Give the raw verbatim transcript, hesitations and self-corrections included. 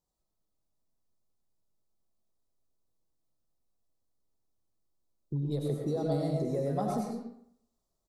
Y efectivamente, y además